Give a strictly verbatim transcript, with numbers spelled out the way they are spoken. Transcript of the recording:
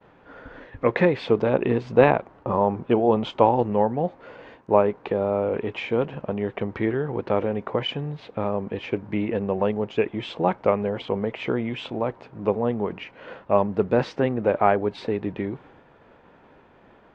Okay, so that is that. Um, it will install normal, like uh, it should on your computer without any questions. Um, it should be in the language that you select on there, so make sure you select the language. Um, the best thing that I would say to do